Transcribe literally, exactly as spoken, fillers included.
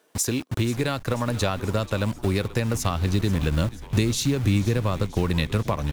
സിൽ ഭീകരാക്രമണ ജാഗ്രതാ തലം ഉയർത്തേണ്ട സാഹചര്യമില്ലെന്ന് ദേശീയ ഭീകരവാദ കോർഡിനേറ്റർ പറഞ്ഞു.